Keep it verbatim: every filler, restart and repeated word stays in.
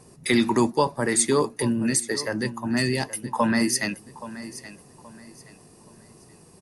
El grupo apareció en un especial de comedia en Comedy Central.